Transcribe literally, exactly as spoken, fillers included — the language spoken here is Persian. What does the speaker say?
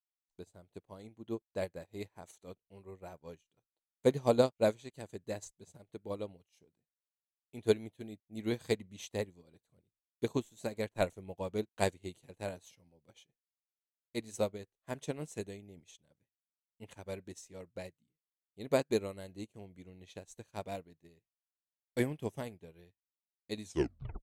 به سمت پایین بود و در دهه هفتاد اون رو رواج داد. ولی حالا روش کف دست به سمت بالا مد شده. اینطوری میتونید نیروی خیلی بیشتری وارد کنید، به خصوص اگر طرف مقابل قوی هیکل‌تر از شما باشه. الیزابت همچنان صدایی نمیشنوه. این خبر بسیار بدیه. یعنی باید به راننده‌ای که اون بیرون نشسته خبر بده. آیا اون تفنگ داره؟ الیزابت